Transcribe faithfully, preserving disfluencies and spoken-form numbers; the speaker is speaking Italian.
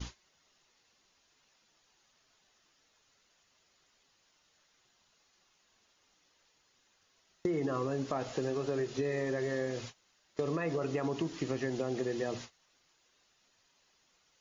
Sì, no, ma infatti è una cosa leggera che, che ormai guardiamo tutti facendo anche delle altre.